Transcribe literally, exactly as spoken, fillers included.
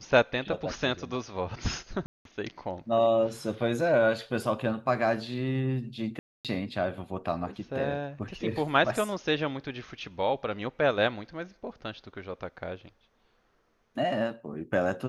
setenta por cento dos votos. Não sei como. Nossa, pois é, eu acho que o pessoal querendo pagar de, de inteligente. Ah, eu vou votar no arquiteto. É, porque assim, por mais mas... que eu não seja muito de futebol, pra mim o Pelé é muito mais importante do que o J K, gente. É, pô, e o Pelé